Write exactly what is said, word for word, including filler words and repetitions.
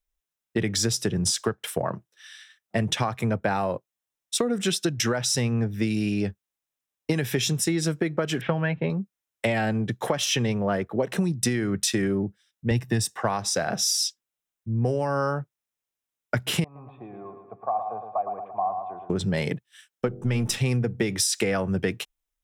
it existed in script form, and talking about sort of just addressing the inefficiencies of big budget filmmaking and questioning, like, what can we do to make this process more akin to the process by which Monsters was made, but maintain the big scale and the big